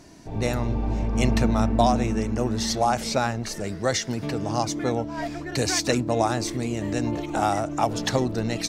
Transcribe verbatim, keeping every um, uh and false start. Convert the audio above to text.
Down into my body, they noticed life signs. They rushed me to the hospital to stabilize me, and then uh, I was told the next